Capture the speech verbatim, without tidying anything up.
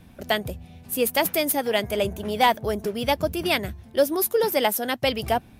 Importante, si estás tensa durante la intimidad o en tu vida cotidiana, los músculos de la zona pélvica